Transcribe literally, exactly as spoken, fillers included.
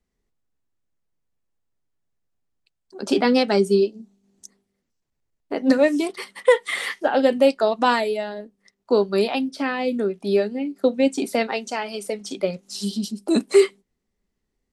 Chị đang nghe bài gì? Đố em biết. Dạo gần đây có bài ờ, của mấy anh trai nổi tiếng ấy. Không biết chị xem anh trai hay xem chị đẹp.